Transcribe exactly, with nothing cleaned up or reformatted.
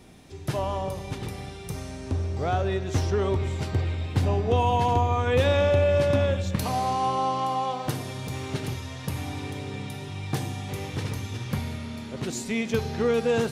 Rallied his troops, the warriors taught. At the siege of Gurdas,